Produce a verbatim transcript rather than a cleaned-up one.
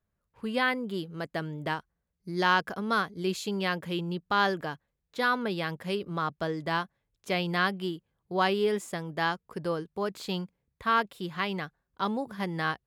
ꯍꯨꯌꯥꯟꯒꯤ ꯃꯇꯝꯗ ꯂꯥꯛꯈ ꯑꯃ ꯂꯤꯁꯤꯡ ꯌꯥꯡꯈꯩꯅꯤꯄꯥꯜꯒ ꯆꯥꯝꯃ ꯌꯥꯡꯈꯩ ꯃꯥꯄꯜꯗ ꯆꯥꯏꯅꯥꯒꯤ ꯋꯥꯌꯦꯜꯁꯪꯗ ꯈꯨꯗꯣꯜꯄꯣꯠꯁꯤꯡ ꯊꯥꯈꯤ ꯍꯥꯏꯅ ꯑꯃꯨꯛ ꯍꯟꯅ